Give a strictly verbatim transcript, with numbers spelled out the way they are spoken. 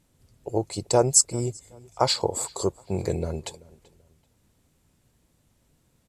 Rokitansky-Aschoff-Krypten genannt.